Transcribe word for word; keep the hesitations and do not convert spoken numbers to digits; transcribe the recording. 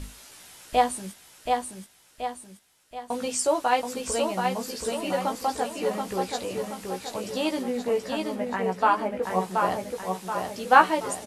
Erstens, erstens, erstens. Um dich so weit um zu bringen, so musst du so viele Konfrontationen durchstehen. Und jede Lüge kann jede nur mit einer Wahrheit gebrochen werden. Die Wahrheit ist